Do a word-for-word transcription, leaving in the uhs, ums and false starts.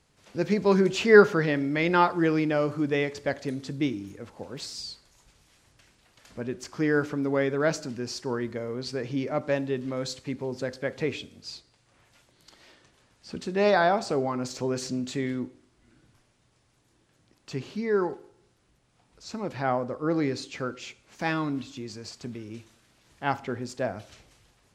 The people who cheer for him may not really know who they expect him to be, of course. But it's clear from the way the rest of this story goes that he upended most people's expectations. So today I also want us to listen to, to hear some of how the earliest church found Jesus to be after his death.